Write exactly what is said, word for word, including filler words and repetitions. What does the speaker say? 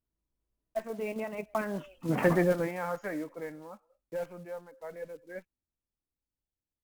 ત્યાં સુધી ઇન્ડિયાને એક પણ સિટીઝન અહીંયા હશે યુક્રેનમાં ત્યાં સુધી અમે કાર્યરત રહેશું.